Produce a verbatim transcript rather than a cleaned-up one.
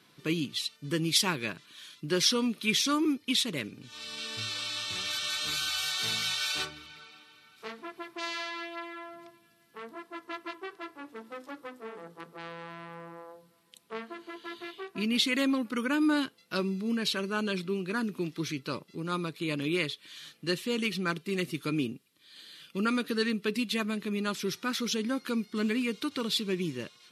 País, de nissaga, de som qui som i serem. Iniciarem el programa amb unes sardanes d'un gran compositor, un home que ja no hi és, de Félix Martínez i Comín. Un home que de ben petit ja va encaminar els seus passos allò que emplanaria tota la seva vida,